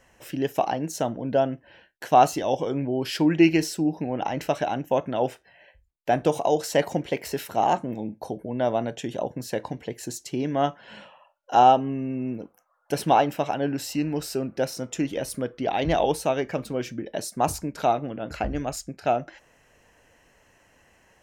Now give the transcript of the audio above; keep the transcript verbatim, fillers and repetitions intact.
viele vereinsamen und dann quasi auch irgendwo Schuldige suchen und einfache Antworten auf dann doch auch sehr komplexe Fragen. Und Corona war natürlich auch ein sehr komplexes Thema, ähm, das man einfach analysieren musste und dass natürlich erstmal die eine Aussage kam, zum Beispiel erst Masken tragen und dann keine Masken tragen.